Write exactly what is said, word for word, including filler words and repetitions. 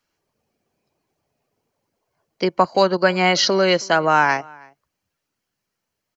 ты походу гоняешь лысого